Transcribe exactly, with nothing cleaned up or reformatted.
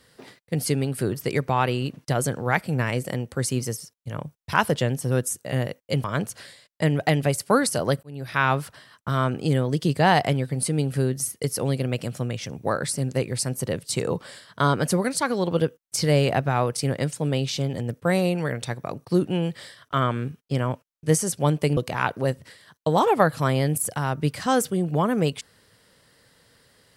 consuming foods that your body doesn't recognize and perceives as, you know, pathogens. So it's uh, in response, and and vice versa. Like when you have, um, you know, leaky gut and you're consuming foods, it's only going to make inflammation worse, and that you're sensitive to. Um, and so we're going to talk a little bit today about, you know, inflammation in the brain. We're going to talk about gluten. Um, you know, this is one thing to look at with a lot of our clients uh, because we want to make